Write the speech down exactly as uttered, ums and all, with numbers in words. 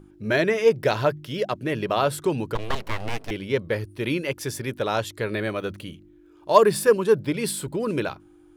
मैंने एक गाहक की अपने लिबास को मुकम्मल करने के लिए बेहतरीन एक्सेसरी तलाश करने में मदद की और इससे मुझे दिली सुकून मिला।